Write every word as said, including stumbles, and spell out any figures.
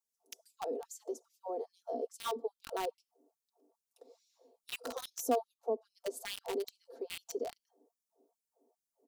phone. I've said this before in another example, but like, you can't solve a problem with the same energy that created it.